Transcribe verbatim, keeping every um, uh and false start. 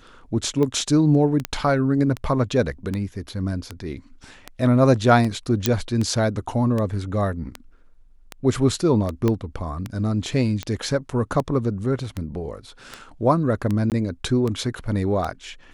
which looked still more retiring and apologetic beneath its immensity, and another giant stood just inside the corner of his garden, which was still not built upon and unchanged except for a couple of advertisement boards, one recommending a two and sixpenny watch,